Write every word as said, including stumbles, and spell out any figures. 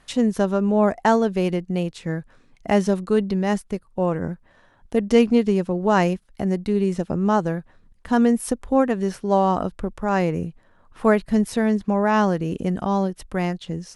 actions of a more elevated nature, as of good domestic order, the dignity of a wife, and the duties of a mother, come in support of this law of propriety, for it concerns morality in all its branches.